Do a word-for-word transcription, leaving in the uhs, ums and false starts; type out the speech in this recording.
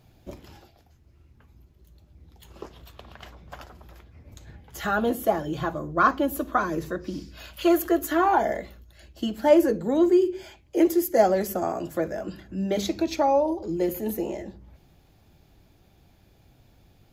Tom and Sally have a rockin' surprise for Pete. His guitar. He plays a groovy Interstellar song for them. Mission Control listens in.